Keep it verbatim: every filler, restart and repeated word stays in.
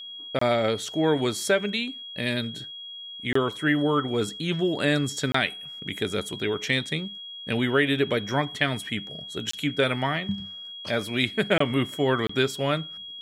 uh, score was seventy, and your three word was "evil ends tonight," because that's what they were chanting. And we rated it by drunk townspeople. So just keep that in mind as we move forward with this one.